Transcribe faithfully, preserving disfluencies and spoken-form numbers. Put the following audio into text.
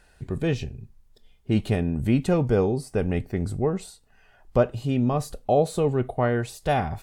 provision. He can veto bills that make things worse, but he must also require staff